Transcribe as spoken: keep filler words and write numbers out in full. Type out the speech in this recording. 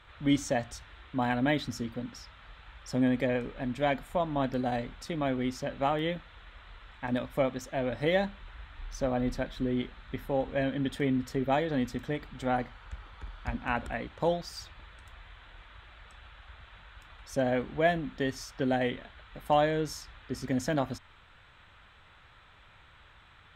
reset my animation sequence. So I'm going to go and drag from my delay to my reset value, and it will throw up this error here. So I need to actually, before uh, in between the two values, I need to click, drag, and add a pulse. So when this delay fires, this is going to send off a